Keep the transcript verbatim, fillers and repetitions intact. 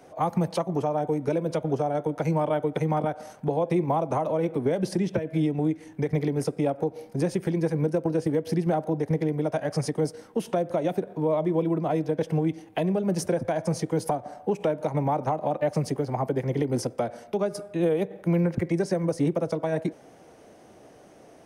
आंख में चाकू घुसा रहा है, कोई गले में चाकू घुसा रहा है, कोई कहीं मार रहा है, कोई कहीं मार रहा है। बहुत ही मार धाड़ और एक वेब सीरीज टाइप की ये मूवी देखने के लिए मिल सकती है आपको। जैसी फीलिंग जैसे मिर्जापुर जैसी वेब सीरीज में आपको देखने के लिए मिला था एक्शन सीक्वेंस, उस टाइप का, या फिर अभी बॉलीवुड में आई लेटेस्ट मूवी एनिमल में जिस तरह का एक्शन सीक्वेंस था, उस टाइप का हमें मार धाड़ और एक्शन सीक्वेंस वहाँ पे देखने के लिए मिल सकता है। तो गाइस एक मिनट के टीजर से हमें बस यही पता चल पाया कि